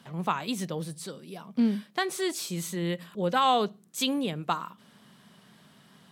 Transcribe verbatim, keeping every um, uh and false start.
想法一直都是这样。嗯，但是其实我到今年吧，